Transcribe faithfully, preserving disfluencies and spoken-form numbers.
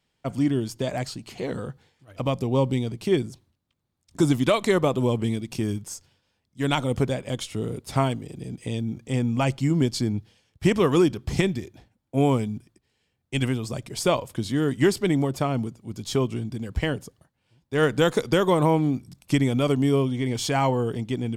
have leaders that actually care right. about the well-being of the kids. Because if you don't care about the well-being of the kids, you're not going to put that extra time in. And, and, and like you mentioned, people are really dependent on individuals like yourself, because you're you're spending more time with, with the children than their parents are. They're they're they're going home, getting another meal, getting a shower, and getting into